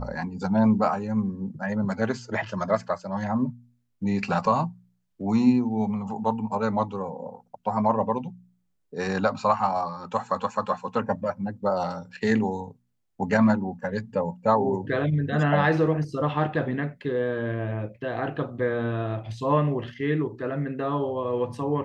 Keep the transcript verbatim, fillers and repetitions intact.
يعني زمان بقى ايام ايام المدارس، رحله المدرسه بتاع ثانويه عامه دي طلعتها. و- ومن برضه من قضايا مره رحتها مره برضه. إيه لا بصراحه تحفه تحفه تحفه، وتركب بقى هناك بقى خيل و- وجمل وكاريتا وبتاع و- والكلام من ده، انا انا عايز اروح الصراحه اركب هناك، آه، بتاع اركب آه، حصان والخيل والكلام من ده و- واتصور